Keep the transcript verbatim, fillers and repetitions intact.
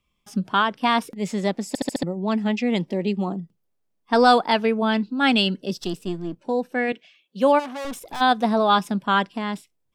Some podcast. This is episode number one hundred thirty-one. Hello, everyone. My name is J C Lee Pulford, your host of the Hello Awesome podcast.